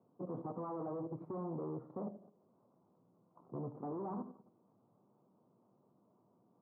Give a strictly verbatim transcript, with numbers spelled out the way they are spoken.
Pues ha tomado la decisión de usted, de nuestra vida,